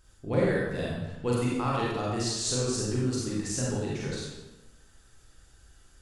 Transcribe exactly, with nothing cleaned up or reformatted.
Where, then, was the object of this so sedulously dissembled interest?